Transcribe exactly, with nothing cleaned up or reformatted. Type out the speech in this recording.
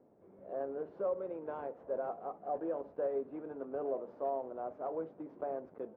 And there's so many nights that I, I, I'll be on stage, even in the middle of a song, and I, I wish these fans could